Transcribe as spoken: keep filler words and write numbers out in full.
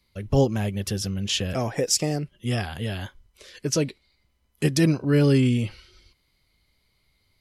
like bullet magnetism and shit. Oh, hit scan? Yeah, yeah. It's like, it didn't really...